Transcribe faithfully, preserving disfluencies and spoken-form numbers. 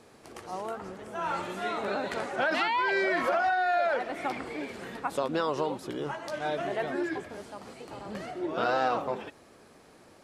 Ça sort bien en jambes, c'est bien. Ouais, la bleue, je pense qu'on va se faire bouffer par là. Ouais, encore.